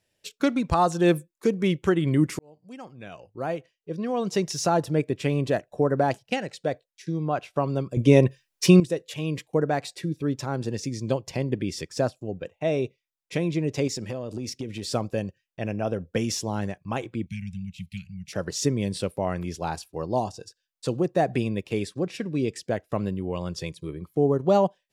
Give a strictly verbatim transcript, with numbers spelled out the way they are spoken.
Could be positive, could be pretty neutral. We don't know, right? If New Orleans Saints decide to make the change at quarterback, you can't expect too much from them. Again, teams that change quarterbacks two, three times in a season don't tend to be successful. But hey, changing to Taysom Hill at least gives you something and another baseline that might be better than what you've gotten with Trevor Siemian so far in these last four losses. So with that being the case, what should we expect from the New Orleans Saints moving forward? Well,